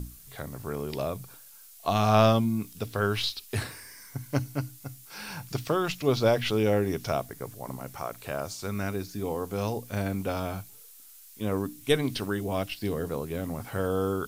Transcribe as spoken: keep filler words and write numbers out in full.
kind of really love. Um, the first, the first was actually already a topic of one of my podcasts, and that is the Orville. And, uh, you know, getting to rewatch the Orville again with her